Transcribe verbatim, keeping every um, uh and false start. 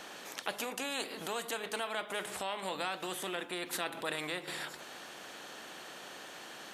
क्योंकि दोस्त जब इतना बड़ा प्लेटफॉर्म होगा, दो सौ लड़के एक साथ पढ़ेंगे,